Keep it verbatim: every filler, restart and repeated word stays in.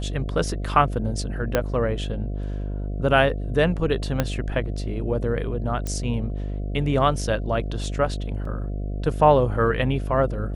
implicit confidence in her declaration that I then put it to Mister Peggotty whether it would not seem, in the onset, like distrusting her, to follow her any farther